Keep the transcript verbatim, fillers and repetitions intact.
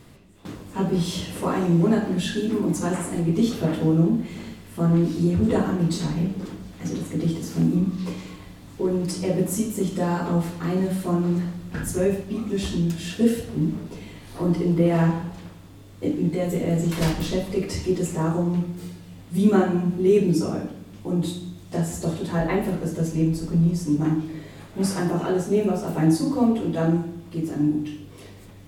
Habe ich vor einigen Monaten geschrieben, und zwar ist es eine Gedichtvertonung von Yehuda Amichai, also das Gedicht ist von ihm, und er bezieht sich da auf eine von zwölf biblischen Schriften, und in der, in der er sich da beschäftigt, geht es darum, wie man leben soll, und dass es doch total einfach ist, das Leben zu genießen. Man muss einfach alles nehmen, was auf einen zukommt, und dann geht es einem gut.